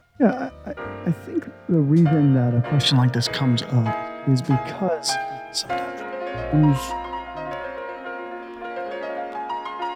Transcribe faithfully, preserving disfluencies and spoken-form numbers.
Yeah, I, I think the reason that a question like this comes up is because sometimes